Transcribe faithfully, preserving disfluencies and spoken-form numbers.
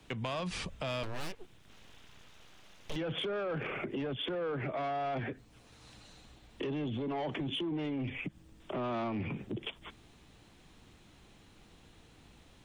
above, uh, right? Yes, sir. Yes, sir. Uh, it is an all-consuming um,